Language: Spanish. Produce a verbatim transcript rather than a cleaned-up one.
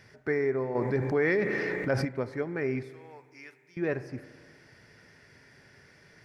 pero después la situación me hizo ir diversificando